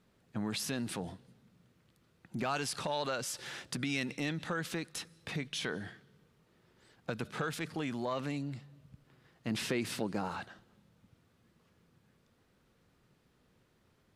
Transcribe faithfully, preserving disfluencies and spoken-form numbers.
and we're sinful. God has called us to be an imperfect picture of the perfectly loving and faithful God.